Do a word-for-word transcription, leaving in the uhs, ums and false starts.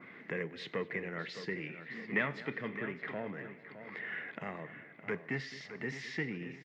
that it was spoken in our city. Now it's become pretty common. Um, but this this city